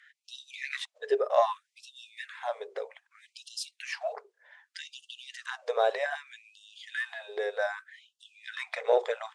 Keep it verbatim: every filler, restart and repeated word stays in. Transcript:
بتبقى اه بتبقى منحة من الدولة مدتها ست شهور، تقدر دلوقتي تقدم عليها من خلال ال- ال- اللينك الموقع اللي هو